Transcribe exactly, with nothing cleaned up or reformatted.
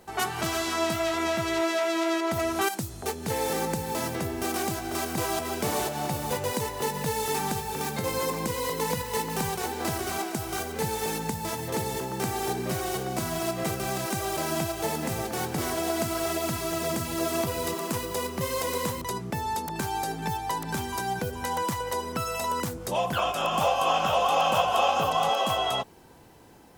Hoplana, hoplana, hoplana.